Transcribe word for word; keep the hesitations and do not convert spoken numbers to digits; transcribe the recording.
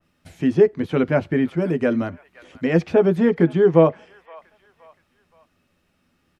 physique, mais sur le plan spirituel également. Mais est-ce que ça veut dire que Dieu va